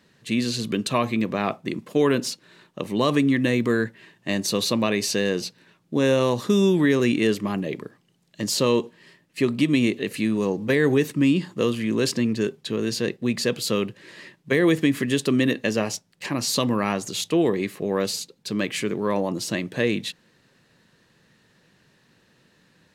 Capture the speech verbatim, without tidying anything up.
Jesus has been talking about the importance of loving your neighbor, and so somebody says, well, who really is my neighbor? And so if you'll give me, if you will bear with me, those of you listening to, to this week's episode, bear with me for just a minute as I kind of summarize the story for us to make sure that we're all on the same page.